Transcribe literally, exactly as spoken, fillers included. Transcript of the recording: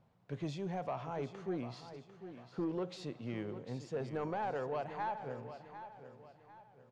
Because you have a high priest who looks at you and says, no matter what happens,